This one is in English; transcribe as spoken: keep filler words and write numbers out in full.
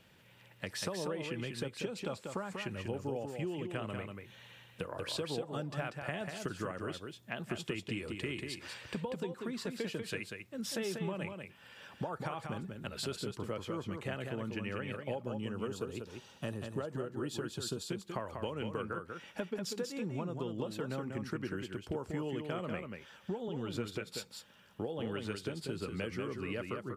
Acceleration makes up just a fraction of overall fuel economy. There are several untapped paths for drivers and for state D O Ts to both increase efficiency and save money. Mark Hoffman, an assistant professor of mechanical engineering at Auburn University, and his graduate research assistant, Carl Bonenberger, have been studying one of the lesser-known contributors to poor fuel economy, rolling resistance. Rolling resistance is a measure of the effort